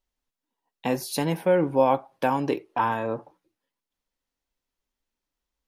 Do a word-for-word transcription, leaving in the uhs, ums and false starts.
As Jennifer walked down the aisle.